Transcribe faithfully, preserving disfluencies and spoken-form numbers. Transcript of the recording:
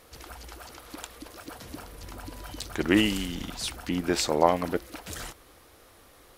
Could we speed this along a bit?